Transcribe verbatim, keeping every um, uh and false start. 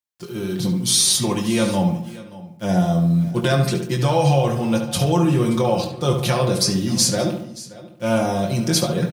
liksom slår igenom um, ordentligt. Idag har hon ett torg och en gata uppkallad efter sig i Israel. Uh, inte i Sverige.